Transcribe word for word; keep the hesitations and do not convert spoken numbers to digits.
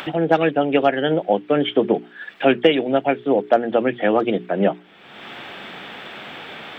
현상을 변경하려는 어떤 시도도 절대 용납할 수 없다는 점을 재확인했다며